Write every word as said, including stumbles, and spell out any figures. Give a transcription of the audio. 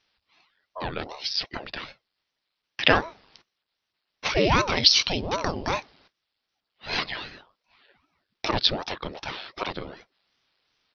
곤란할 수 없답니다. 그럼 곤란할 수도 있는 건가? 아니요, 그렇지 못할 겁니다. 그래도